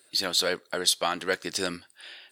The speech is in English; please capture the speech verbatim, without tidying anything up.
you know, so I, I respond directly to them.